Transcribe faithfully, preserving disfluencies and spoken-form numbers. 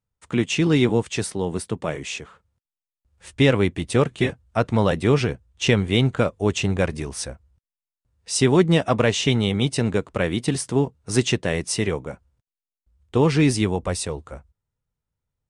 включила его в число выступающих. В первой пятерке от молодежи, чем Венька очень гордился. Сегодня обращение митинга к правительству зачитает Серега. Тоже из его поселка.